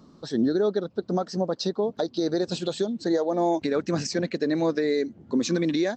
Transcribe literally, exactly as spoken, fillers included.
Yo creo que respecto a Máximo Pacheco hay que ver esta situación. Sería bueno que las últimas sesiones que tenemos de Comisión de Minería